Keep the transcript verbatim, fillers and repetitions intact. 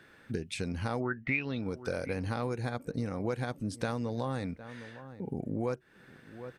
and how we're dealing with that and how it happen, you know, what happens down the line, what